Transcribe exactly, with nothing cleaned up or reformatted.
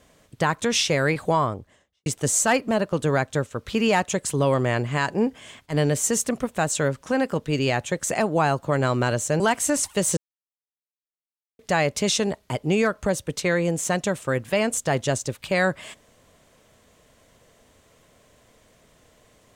Doctor Sherry Huang. She's the site medical director for Pediatrics Lower Manhattan and an assistant professor of clinical pediatrics at Weill Cornell Medicine. Alexis Fischer, dietitian at New York Presbyterian Center for Advanced Digestive Care.